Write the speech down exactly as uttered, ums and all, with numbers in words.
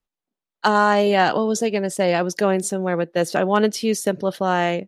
I, uh what was I gonna say? I was going somewhere with this. I wanted to simplify